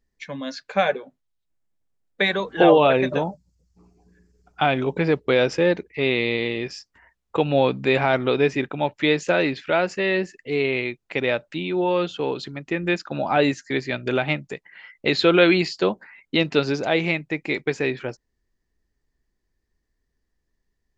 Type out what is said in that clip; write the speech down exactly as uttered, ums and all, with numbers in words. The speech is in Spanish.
mucho más caro. Pero la O otra que ta- algo, algo que se puede hacer es como dejarlo, decir como fiesta de disfraces eh, creativos o si me entiendes, como a discreción de la gente. Eso lo he visto y entonces hay gente que pues se disfraza